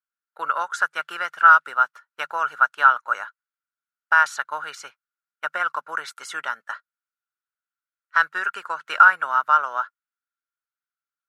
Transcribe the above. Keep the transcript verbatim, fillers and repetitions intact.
kun oksat ja kivet raapivat ja kolhivat jalkoja. Päässä kohisi ja pelko puristi sydäntä. Hän pyrki kohti ainoaa valoa,